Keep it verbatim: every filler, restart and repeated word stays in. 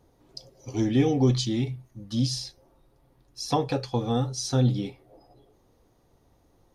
Rue Léon Gautier, dix, cent quatre-vingts Saint-Lyé